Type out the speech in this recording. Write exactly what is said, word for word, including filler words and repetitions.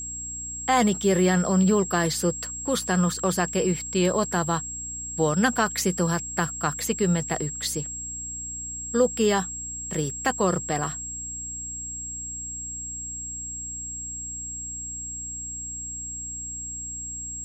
Äänikirjan on julkaissut kustannusosakeyhtiö Otava vuonna kaksituhattakaksikymmentäyksi. Lukija Riitta Korpela.